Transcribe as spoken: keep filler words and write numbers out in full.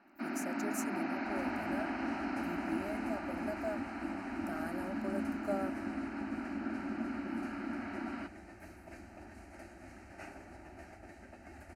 मिक्साचेर cinema पळयतना V P N वापरनाका, नाल हांव पळयत तुका.